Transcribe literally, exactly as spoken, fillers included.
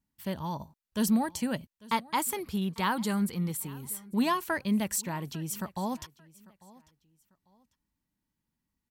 fit all. There's more to it. At S and P Dow Jones Indices, we offer index strategies for all types.